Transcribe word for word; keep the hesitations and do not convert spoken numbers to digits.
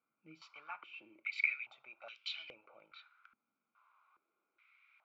This election is going to be a turning point.